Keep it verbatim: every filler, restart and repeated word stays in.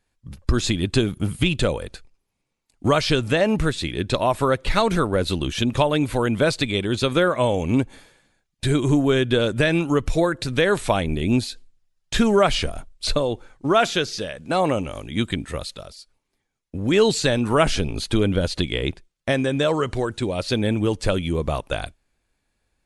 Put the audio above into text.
proceeded to veto it. Russia then proceeded to offer a counter resolution calling for investigators of their own to, who would uh, then report their findings to Russia. So Russia said, no, no, no, you can trust us. We'll send Russians to investigate, and then they'll report to us, and then we'll tell you about that.